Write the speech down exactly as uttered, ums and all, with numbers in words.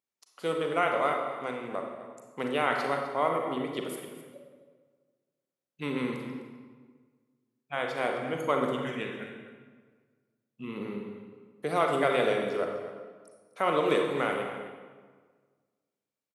คือมันเป็นไปได้แต่ว่ามันแบบมันยากใช่เปล่าเพราะว่ามีไม่กี่เปอร์เซ็นต์อืมอืมใช่ใช่ไม่ควรมาทิ้งการเรียนกันอืมอืมคือถ้าเราทิ้งการเรียนเลยมันจะแบบถ้ามันล้มเหลวขึ้นมาเนี่ย